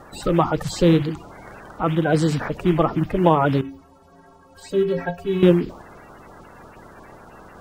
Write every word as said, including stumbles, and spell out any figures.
سماحة السيد عبد العزيز الحكيم رحمة الله عليه. السيد الحكيم